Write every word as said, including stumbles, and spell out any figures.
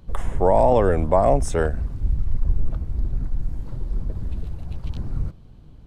Crawler and bouncer.